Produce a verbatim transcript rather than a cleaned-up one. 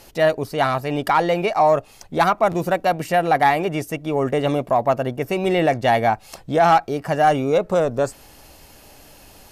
उसे यहाँ से निकाल लेंगे और यहाँ पर दूसरा कैपेसिटर लगाएंगे जिससे कि वोल्टेज हमें प्रॉपर तरीके से मिलने लग जाएगा। यह एक हज़ार यू एफ दस